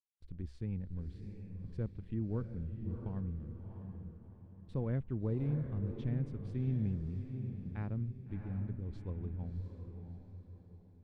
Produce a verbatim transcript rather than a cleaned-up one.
to be seen at Mercy, except a few workmen in the farmyard. So after waiting on the chance of seeing Mimi, Adam began to go slowly home.